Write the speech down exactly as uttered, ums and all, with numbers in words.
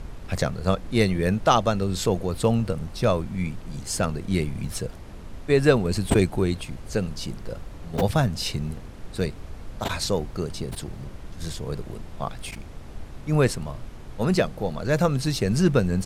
他讲的，然后演员大半都是受过中等教育以上的业余者，被认为是最规矩正经的模范青年，所以大受各界瞩目，就是所谓的文化剧。因为什么？我们讲过嘛，在他们之前，日本人